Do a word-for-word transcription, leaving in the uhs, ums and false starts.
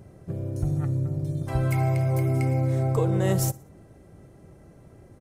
Con este